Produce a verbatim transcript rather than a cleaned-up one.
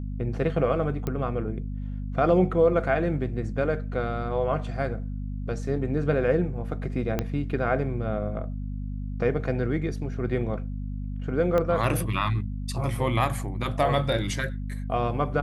ان تاريخ العلماء دي كلهم عملوا ايه. فانا ممكن اقول لك عالم بالنسبه لك آه، هو ما عملش حاجه، بس بالنسبه للعلم هو فات كتير. يعني في كده عالم آه، تقريبا كان نرويجي اسمه شرودينجر. شرودينجر ده عارفه اكتشف. يا عم، صباح عارفه. الفل، عارفه ده بتاع اه. مبدأ الشك. اه مبدأ